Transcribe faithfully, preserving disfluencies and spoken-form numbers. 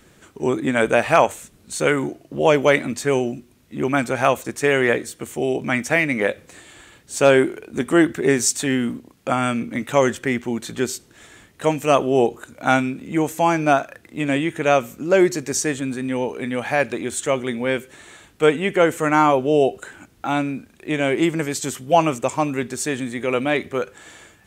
or you know, their health. So why wait until your mental health deteriorates before maintaining it? So the group is to um, encourage people to just come for that walk, and you'll find that you know you could have loads of decisions in your in your head that you're struggling with, but you go for an hour walk, and you know even if it's just one of the hundred decisions you've got to make, but